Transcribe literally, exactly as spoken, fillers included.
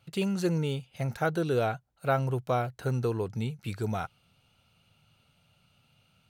फारसेथिं जोंनि हेंथा दोलोआ रां रूपा धोन दौलतनि बिगोमा